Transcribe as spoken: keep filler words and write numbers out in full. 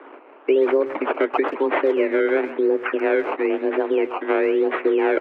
Les autres spectacles sont célèbres, national et réserve naturelle nationale.